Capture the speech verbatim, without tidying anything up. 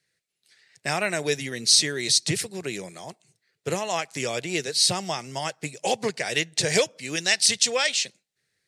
Now, I don't know whether you're in serious difficulty or not, but I like the idea that someone might be obligated to help you in that situation.